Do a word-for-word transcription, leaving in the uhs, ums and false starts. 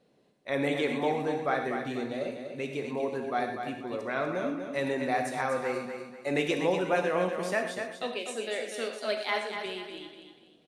And they get molded by their D N A, they get molded by the people around them, and then that's how they, and they get molded by their own perception. Okay, so they're, so like as a baby,